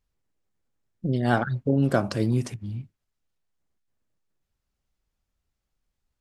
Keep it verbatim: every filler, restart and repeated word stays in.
Nhà anh cũng cảm thấy như thế.